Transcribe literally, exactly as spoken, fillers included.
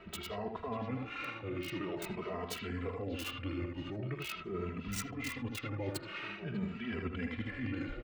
Het is Aalkamer. Uh, zowel voor de raadsleden als de bewoners, uh, de bezoekers van het zwembad. En die hebben denk ik hele